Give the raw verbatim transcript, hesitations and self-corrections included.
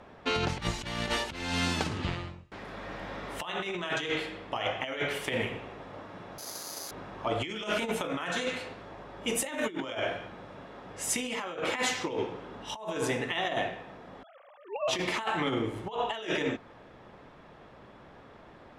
Finding Magic by Eric Finney. Are you looking for magic? It's everywhere. See how a kestrel hovers in air. Watch a cat move, what elegant.